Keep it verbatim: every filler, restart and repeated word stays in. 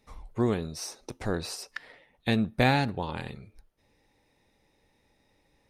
ruins the purse, and bad wine